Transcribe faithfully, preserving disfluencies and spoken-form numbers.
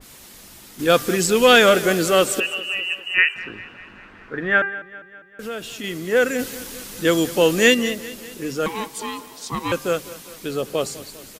Я призываю организации принять надлежащие меры для выполнения резолюции Совета Безопасности.